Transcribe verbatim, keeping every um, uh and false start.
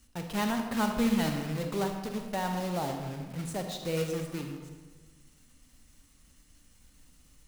I cannot comprehend the neglect of a family library in such days as these.